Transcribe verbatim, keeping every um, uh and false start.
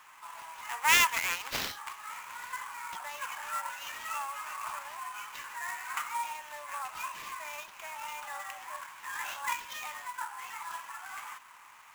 En waren eens twee oliefoto's en er was een steek en een nodige was en